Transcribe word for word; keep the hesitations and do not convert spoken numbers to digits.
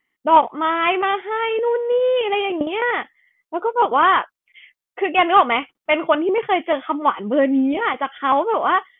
ดอกไม้มาให้นู่นนี่อะไรอย่างเงี้ยแล้วก็แบบว่าคือแกนึกออกไหมเป็นคนที่ไม่เคยเจอคำหวานเบอร์นี้อะจากเขาแบบว่า